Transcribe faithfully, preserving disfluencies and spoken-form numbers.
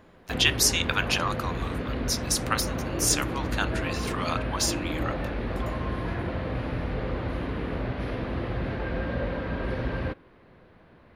The Gypsy evangelical movement is present in several countries throughout Western Europe.